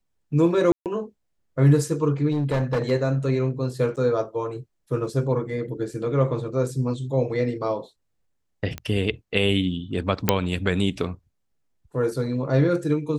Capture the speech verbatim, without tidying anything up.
Número uno, a mí no sé por qué me encantaría tanto ir a un concierto de Bad Bunny, pero no sé por qué, porque siento que los conciertos de ese man son como muy animados. Es que, ey, es Bad Bunny, es Benito. Por eso mismo, a mí me gustaría un